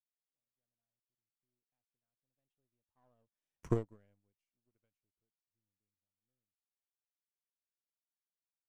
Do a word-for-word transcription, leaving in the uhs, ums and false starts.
Gemini, including two astronauts, and eventually the Apollo program, which would eventually put human beings on the moon.